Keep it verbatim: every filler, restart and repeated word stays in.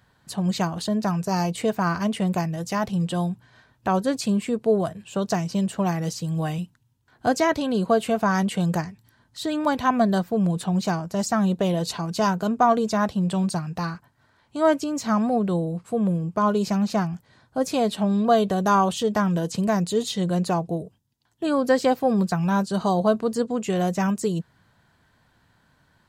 从小生长在缺乏安全感的家庭中，导致情绪不稳所展现出来的行为。而家庭里会缺乏安全感，是因为他们的父母从小在上一辈的吵架跟暴力家庭中长大，因为经常目睹父母暴力相向，而且从未得到适当的情感支持跟照顾。例如这些父母长大之后会不知不觉地将自己